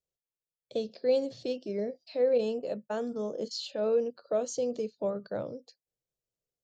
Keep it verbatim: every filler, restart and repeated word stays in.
A green figure carrying a bundle is shown crossing the foreground.